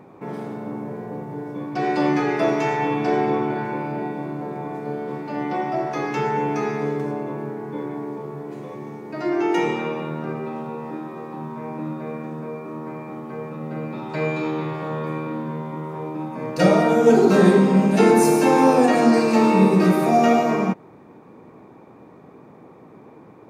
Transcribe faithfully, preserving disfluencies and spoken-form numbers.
Darling, it's finally the fall.